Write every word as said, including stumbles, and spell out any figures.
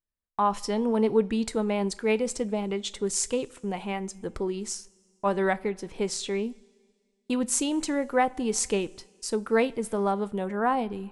Often, when it would be to a man's greatest advantage to escape from the hands of the police, or the records of history, he would seem to regret the escape, so great is the love of notoriety.